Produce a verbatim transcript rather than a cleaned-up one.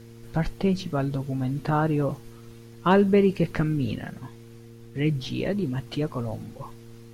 Partecipa al documentario "Alberi che camminano", regia di Mattia Colombo.